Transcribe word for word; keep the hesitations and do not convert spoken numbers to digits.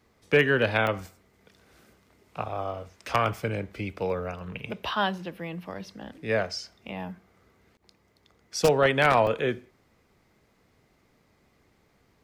bigger to have uh, confident people around me. The positive reinforcement. Yes. Yeah. So right now, it